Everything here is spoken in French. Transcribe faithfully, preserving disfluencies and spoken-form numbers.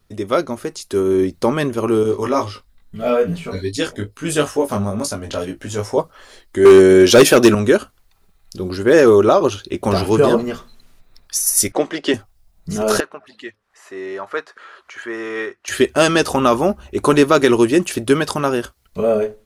Et des vagues, en fait, ils te, ils t'emmènent vers le, au large. Ah ouais, bien sûr. Ça veut dire que plusieurs fois, enfin moi, moi ça m'est déjà arrivé plusieurs fois, que j'aille faire des longueurs, donc je vais au large, et quand T'as je reviens, c'est compliqué. C'est ah ouais. très compliqué. C'est, en fait, tu fais, tu fais un mètre en avant, et quand les vagues, elles reviennent, tu fais deux mètres en arrière. Ouais, ouais.